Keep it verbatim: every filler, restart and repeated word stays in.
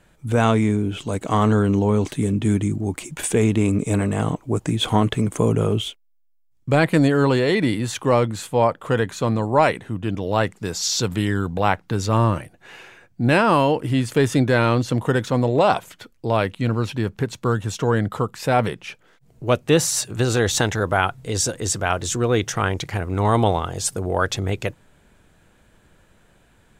values like honor and loyalty and duty will keep fading in and out with these haunting photos. Back in the early eighties, Scruggs fought critics on the right who didn't like this severe black design. Now he's facing down some critics on the left, like University of Pittsburgh historian Kirk Savage. What this visitor center about is is about is really trying to kind of normalize the war, to make it